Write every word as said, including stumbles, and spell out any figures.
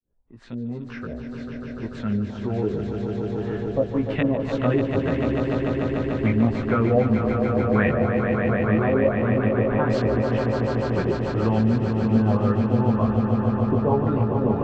It's an interest, it's an source, but we cannot stay here. We must go on when, with its long, narrow form, the golden